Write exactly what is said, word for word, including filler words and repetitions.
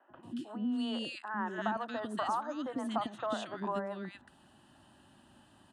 We, um, the Bible says, for all have sinned and fall short of the glory of